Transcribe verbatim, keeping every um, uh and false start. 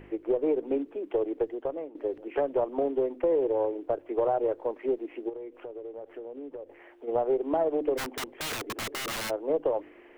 di aver mentito ripetutamente dicendo al mondo intero, in particolare al Consiglio di sicurezza delle Nazioni Unite, di non aver mai avuto l'intenzione di produrre armi atomiche.